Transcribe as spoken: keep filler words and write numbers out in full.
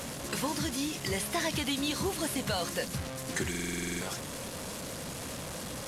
Vendredi, la Star Academy rouvre ses portes. Que le...